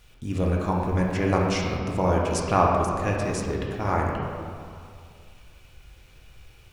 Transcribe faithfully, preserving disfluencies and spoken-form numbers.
Even a complimentary luncheon at the Voyagers Club was courteously declined.